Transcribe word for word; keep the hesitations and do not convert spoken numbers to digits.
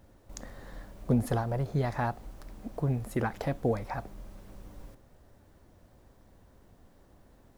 คุณศิระไม่ได้เฮียครับคุณศิระแค่ป่วยครับ